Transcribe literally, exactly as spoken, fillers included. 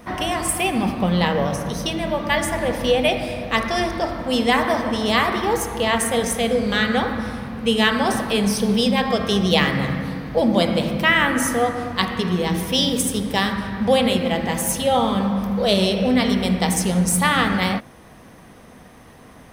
¿Qué hacemos con la voz? Higiene vocal se refiere a todos estos cuidados diarios que hace el ser humano, digamos, en su vida cotidiana. Un buen descanso, actividad física, buena hidratación, eh, una alimentación sana.